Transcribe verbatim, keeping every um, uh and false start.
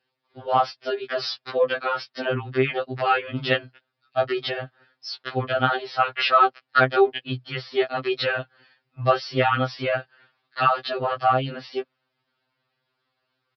वास्तविकस्फोटकास्त्ररूपेण उपायुञ्जन् अपि च स्फोटनानि साक्षात् कटौट् इत्यस्य अपि च बस् यानस्य काचवातायनस्य